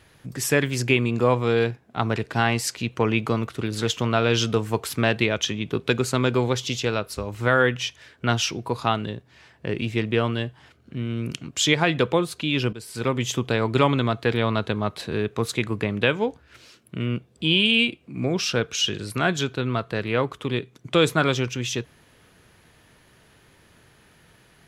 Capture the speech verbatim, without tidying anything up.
serwis gamingowy amerykański Polygon, który zresztą należy do Vox Media, czyli do tego samego właściciela co Verge, nasz ukochany i wielbiony, przyjechali do Polski, żeby zrobić tutaj ogromny materiał na temat polskiego game devu. I muszę przyznać, że ten materiał, który to jest na razie oczywiście